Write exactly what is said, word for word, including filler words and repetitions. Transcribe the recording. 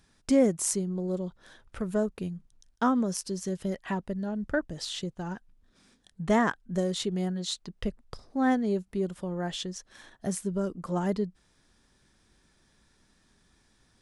did seem a little provoking, almost as if it happened on purpose, she thought. That, though she managed to pick plenty of beautiful rushes as the boat glided